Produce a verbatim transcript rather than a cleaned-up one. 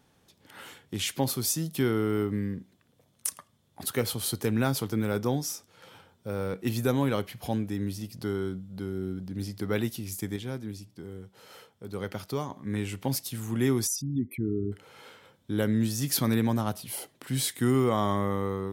Et je pense aussi que, en tout cas sur ce thème-là, sur le thème de la danse, euh, évidemment, il aurait pu prendre des musiques de, de, des musiques de ballet qui existaient déjà, des musiques de, de répertoire, mais je pense qu'il voulait aussi que la musique soit un élément narratif, plus que un,